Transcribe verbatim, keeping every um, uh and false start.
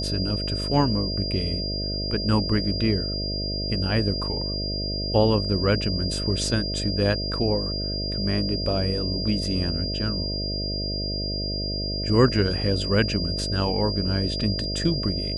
cadets enough to form a brigade, but no brigadier in either corps. All of the regiments were sent to that corps commanded by a Louisiana general. Georgia has regiments now organized into two brigades.